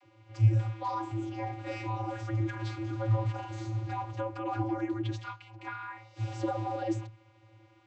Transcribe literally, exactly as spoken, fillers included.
The boss is here. Hey, Waller, for you trying to speak to my girlfriend. No, don't go, don't worry, we're just talking, guy. So,